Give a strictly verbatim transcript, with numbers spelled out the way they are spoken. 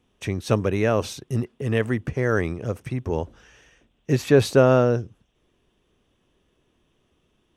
somebody else in, in every pairing of people. It's just, uh,